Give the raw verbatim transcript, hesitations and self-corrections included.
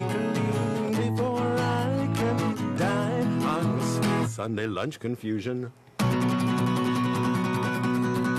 Before I can die on Sunday lunch confusion.